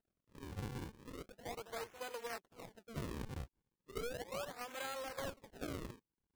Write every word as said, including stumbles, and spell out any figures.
और बैसल व्यक्ति और हमरा लगल